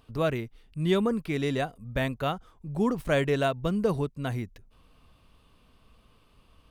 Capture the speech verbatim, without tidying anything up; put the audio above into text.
द्वारे नियमन केलेल्या बँका गुड फ्रायडेला बंद होत नाहीत.